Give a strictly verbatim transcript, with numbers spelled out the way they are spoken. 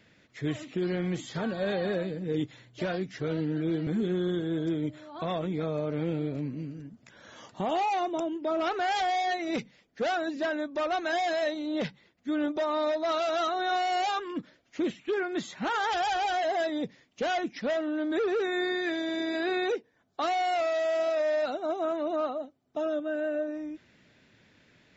Küstürüm sen ey, gel könlümü ayarım. Aman balam ey, güzel balam ey, gül bağlam. Küstürüm sen, gel könlümü ayarım.